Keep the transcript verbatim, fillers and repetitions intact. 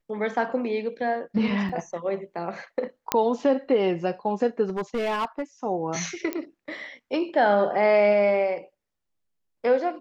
conversar comigo para pedir indicações e tal. Com certeza, com certeza. Você é a pessoa. Então, é, eu já